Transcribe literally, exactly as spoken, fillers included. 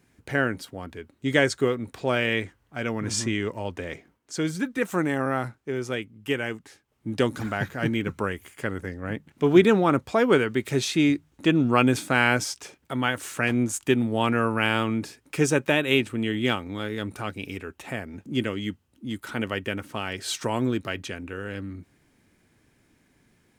parents wanted. You guys go out and play. I don't want to mm-hmm. see you all day. So it was a different era. It was like, get out. Don't come back. I need a break kind of thing, right? But we didn't want to play with her because she didn't run as fast. My friends didn't want her around. Because at that age, when you're young, like I'm talking eight or ten, you know, you you kind of identify strongly by gender. And